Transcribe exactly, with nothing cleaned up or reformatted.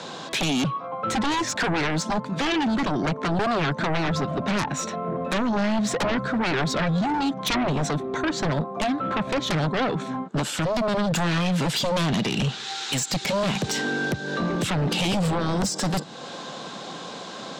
T. Today's careers look very little like the linear careers of the past. Our lives and our careers are unique journeys of personal and professional growth. The fundamental drive of humanity is to connect. From cave walls to the